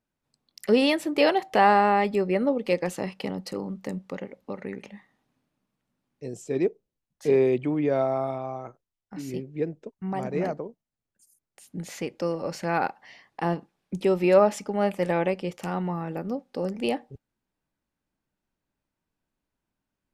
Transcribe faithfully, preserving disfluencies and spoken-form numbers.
Oye, en Santiago no está lloviendo porque acá sabes que anoche hubo un temporal horrible. ¿En serio? Sí, Eh, lluvia y así, viento, mal, marea, mal. todo. Sí, todo, o sea, ah, llovió así como desde la hora que estábamos hablando, todo el día.